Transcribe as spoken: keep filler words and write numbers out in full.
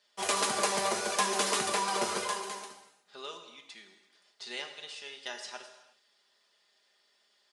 Hello YouTube. Today I'm going to show you guys how to